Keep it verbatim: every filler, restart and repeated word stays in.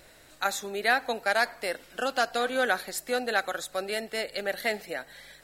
asumirá con carácter rotatorio la gestión de la correspondiente emergencia,